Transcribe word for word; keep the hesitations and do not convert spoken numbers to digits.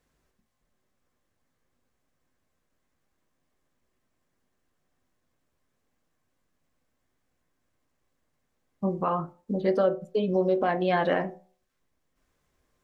वाह, मुझे तो अभी से ही मुंह में पानी आ रहा है।